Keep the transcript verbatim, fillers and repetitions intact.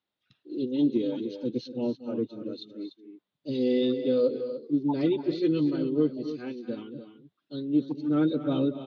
in India. It's like a small cottage industry, and uh, ninety percent of my work is hand done. And if it's not about